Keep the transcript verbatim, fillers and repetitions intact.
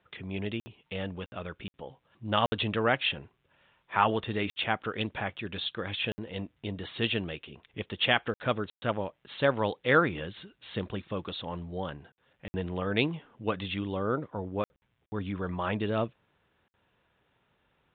community, and with other people. Knowledge and direction. How will today's chapter impact your discretion in, in decision making? If the chapter covered several several areas, simply focus on one. And then learning. What did you learn, or what were you reminded of?